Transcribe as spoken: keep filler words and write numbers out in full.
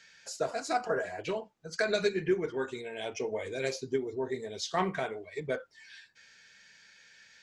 stuff. That's not part of Agile. That's got nothing to do with working in an Agile way. That has to do with working in a Scrum kind of way. But